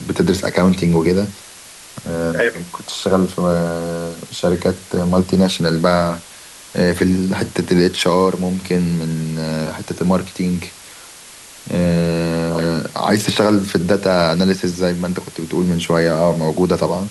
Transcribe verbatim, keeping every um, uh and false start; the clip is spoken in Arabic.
بتدرس اكاونتنج وكده. آه، ايوه كنت اشتغل في آه، شركات مالتي ناشونال بقى، آه، في حتة الاتش ار، ممكن من آه، حتة الماركتينج. آه، عايز تشتغل في الداتا اناليسيس زي ما انت كنت بتقول من شوية، اه موجودة طبعا.